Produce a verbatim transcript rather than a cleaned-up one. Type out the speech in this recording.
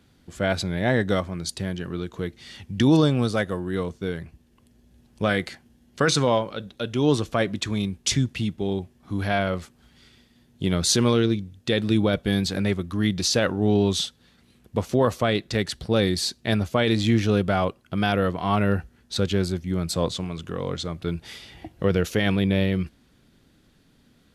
fascinating. I gotta go off on this tangent really quick. Dueling was like a real thing. Like, first of all, a, a duel is a fight between two people who have, you know, similarly deadly weapons, and they've agreed to set rules before a fight takes place. And the fight is usually about a matter of honor, such as if you insult someone's girl or something, or their family name.